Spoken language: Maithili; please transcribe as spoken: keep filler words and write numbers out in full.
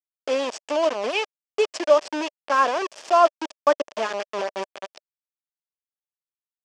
एहि स्टोर में किछु रोशनी कारण सब किछु बड़ भयानक लगैत अछि।